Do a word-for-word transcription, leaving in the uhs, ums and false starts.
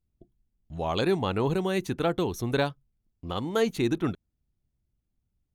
വളരെ മനോഹരമായ ചിത്രാട്ടോ, സുന്ദരാ! നന്നായി ചെയ്തിട്ടുണ്ട്.